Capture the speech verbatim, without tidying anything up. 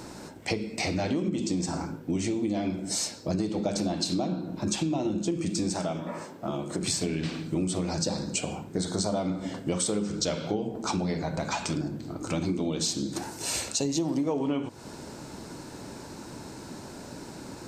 백 데나리온 빚진 사람, 우리식으로 그냥 완전히 똑같진 않지만 한 천만 원쯤 빚진 사람, 어, 그 빚을 용서를 하지 않죠. 그래서 그 사람 멱살을 붙잡고 감옥에 갖다 가두는 어, 그런 행동을 했습니다. 자, 이제 우리가 오늘